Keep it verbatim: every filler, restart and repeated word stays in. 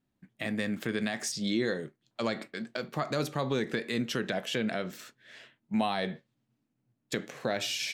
and then for the next year, like uh, pro- that was probably like the introduction of my depression